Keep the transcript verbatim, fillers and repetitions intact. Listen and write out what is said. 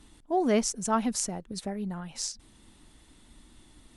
All this, as I have said, was very nice.